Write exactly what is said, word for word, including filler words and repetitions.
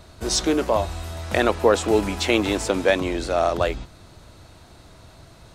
the Schooner Bar. And of course, we'll be changing some venues uh, like